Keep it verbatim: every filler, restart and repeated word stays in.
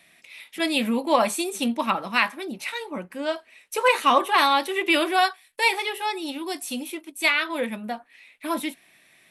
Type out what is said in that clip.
说你如果心情不好的话，他说你唱一会儿歌就会好转哦。就是比如说，对，他就说你如果情绪不佳或者什么的，然后我就